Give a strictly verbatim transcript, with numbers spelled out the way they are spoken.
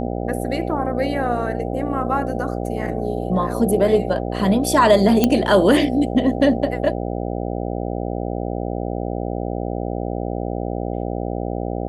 بس بيت وعربية الاتنين مع بعض ضغط يعني. ما خدي بالك بقى، هنمشي على اللي هيجي الأول.